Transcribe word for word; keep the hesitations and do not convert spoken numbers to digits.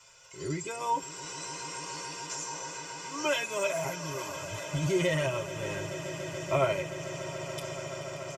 Here we go. Mega Android. Yeah, man. Alright.